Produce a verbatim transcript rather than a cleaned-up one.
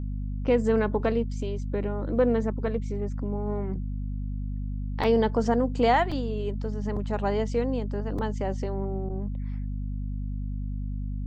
que es de un apocalipsis, pero bueno, ese apocalipsis es como hay una cosa nuclear y entonces hay mucha radiación y entonces el man se hace un,